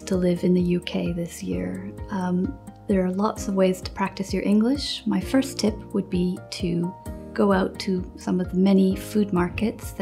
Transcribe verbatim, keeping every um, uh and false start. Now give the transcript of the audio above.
to live in the U K this year. Um, there are lots of ways to practice your English. My first tip would be to go out to some of the many food markets